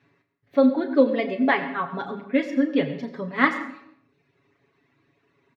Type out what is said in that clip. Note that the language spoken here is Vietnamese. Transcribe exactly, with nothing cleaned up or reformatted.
Phần cuối cùng là những bài học mà ông Chris hướng dẫn cho Thomas.